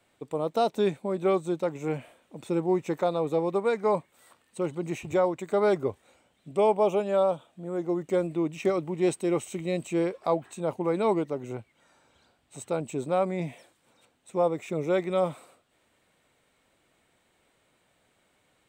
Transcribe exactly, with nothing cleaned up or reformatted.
do pana taty, moi drodzy, także obserwujcie kanał zawodowego, coś będzie się działo ciekawego. Do obarzenia, miłego weekendu. Dzisiaj o dwudziestej rozstrzygnięcie aukcji na hulajnogę, także zostańcie z nami. Sławek się żegna.